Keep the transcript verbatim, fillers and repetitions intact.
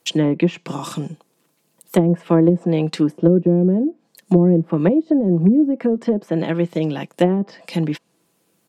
schnell gesprochen. Thanks for listening to Slow German. More information and musical tips and everything like that can be